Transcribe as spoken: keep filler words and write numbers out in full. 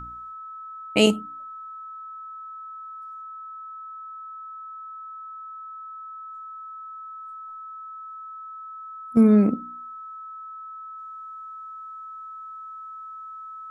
ايه؟ مم.